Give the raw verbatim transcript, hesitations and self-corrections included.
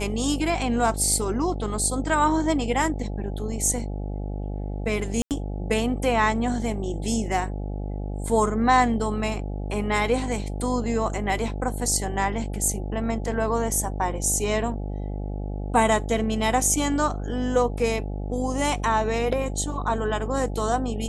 denigre en lo absoluto, no son trabajos denigrantes, pero tú dices, perdí veinte años de mi vida formándome en áreas de estudio, en áreas profesionales que simplemente luego desaparecieron para terminar haciendo lo que pude haber hecho a lo largo de toda mi vida.